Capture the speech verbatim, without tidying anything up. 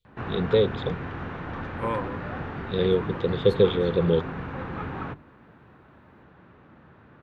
الإنتاج صح؟ اه اه. أيوه كنت أنا فاكر رماد.